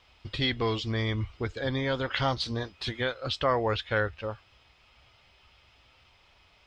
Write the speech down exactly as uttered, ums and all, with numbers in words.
Tebow's name with any other consonant to get a Star Wars character.